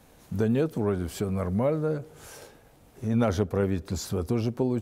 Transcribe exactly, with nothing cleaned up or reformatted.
Да нет, вроде все нормально. И наше правительство тоже получило.